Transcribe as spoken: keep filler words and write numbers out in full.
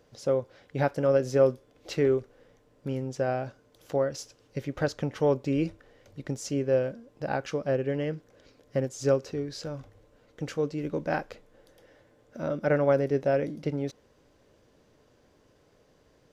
So you have to know that zil two means uh, forest. If you press control D, you can see the, the actual editor name, and it's zil two, so control D to go back. Um, I don't know why they did that. It didn't use